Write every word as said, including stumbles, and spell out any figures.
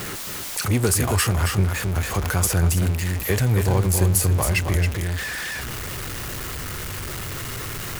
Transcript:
wie wir es ja auch schon hatten bei Podcastern, die Eltern geworden sind zum Beispiel.